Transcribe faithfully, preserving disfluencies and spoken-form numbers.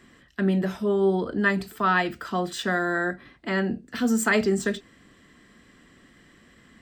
I mean, the whole nine to five culture and how society instructs